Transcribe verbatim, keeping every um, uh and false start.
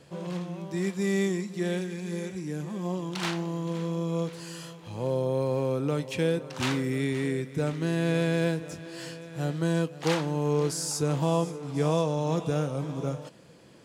دیدی گریه ها حالا که دیدمت همه قصه هم یادم رفت.